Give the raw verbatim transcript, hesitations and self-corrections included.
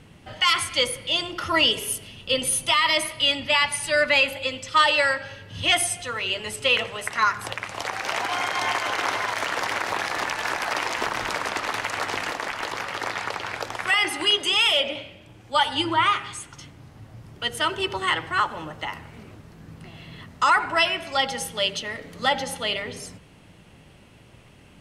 Fastest increase in status in that survey's entire history in the state of Wisconsin. Friends, we did what you asked, but some people had a problem with that. Our brave legislature, legislators